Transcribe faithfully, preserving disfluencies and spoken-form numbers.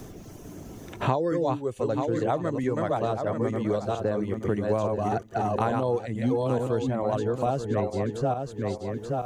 How are you with electricity? I remember you in my class. I remember you understanding you pretty well. But I know you know firsthand a lot of your classmates.